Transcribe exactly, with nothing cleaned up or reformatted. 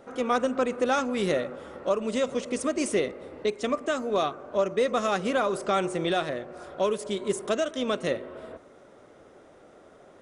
के मादन पर इत्तला हुई है और मुझे खुशकिस्मती से एक चमकता हुआ और बेबहा हीरा उस कान से मिला है और उसकी इस कदर कीमत है